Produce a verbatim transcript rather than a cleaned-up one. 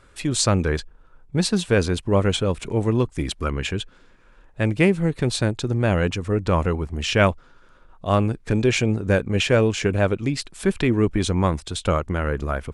few Sundays, Missus Vezzis brought herself to overlook these blemishes, and gave her consent to the marriage of her daughter with Michel, on condition that Michel should have at least fifty rupees a month to start married life